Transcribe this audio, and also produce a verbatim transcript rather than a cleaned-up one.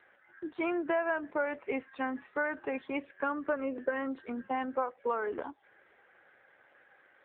Jim Davenport is transferred to his company's branch in Tampa, Florida.